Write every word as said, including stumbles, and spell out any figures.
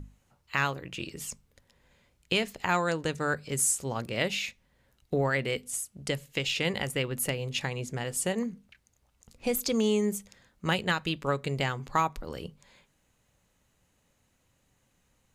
allergies. If our liver is sluggish, or it is deficient, as they would say in Chinese medicine, histamines might not be broken down properly.